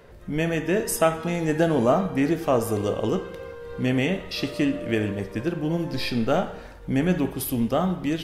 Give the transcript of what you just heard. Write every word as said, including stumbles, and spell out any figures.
Memede sarkmaya neden olan deri fazlalığı alıp memeye şekil verilmektedir. Bunun dışında meme dokusundan bir